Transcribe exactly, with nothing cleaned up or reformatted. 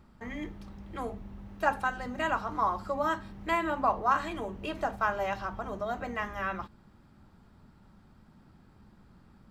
หนูจัดฟันเลยไม่ได้หรอคะหมอคือว่าแม่มาบอกว่าให้หนูรีบจัดฟันเลยอะค่ะเพราะหนูต้องไปเป็นนางงามอะ